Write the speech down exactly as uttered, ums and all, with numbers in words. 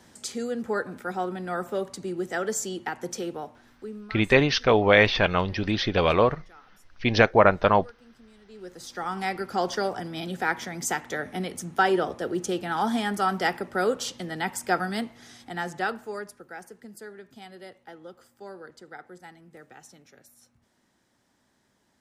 Too important for Haldeman Norfolk to be without a seat at the table. Criteris que obeeixen a un judici de valor fins a quaranta-nou. With a strong agricultural and manufacturing sector, and it's vital that we take an all-hands-on-deck approach in the next government, and as Doug Ford's Progressive Conservative candidate, I look forward to representing their best interests.